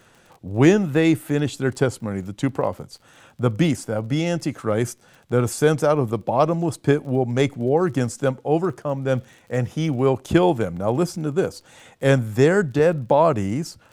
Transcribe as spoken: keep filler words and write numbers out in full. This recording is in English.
When they finish their testimony, the two prophets, the beast, that will be Antichrist, that ascends out of the bottomless pit, will make war against them, overcome them, and he will kill them. Now listen to this. And their dead bodies